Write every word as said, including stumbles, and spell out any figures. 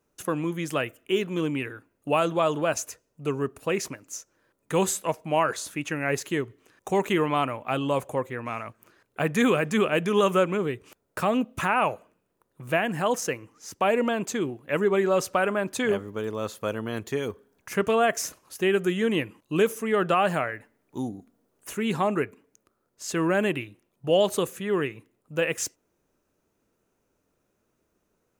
for movies like eight millimeter, Wild Wild West, The Replacements, Ghost of Mars featuring Ice Cube, Corky Romano. I love Corky Romano. I do, I do, I do love that movie. Kung Pao, Van Helsing, Spider-Man two. Everybody loves Spider-Man two. Everybody loves Spider-Man two. Triple X, State of the Union, Live Free or Die Hard. Ooh. three hundred, Serenity, Balls of Fury, The Exp-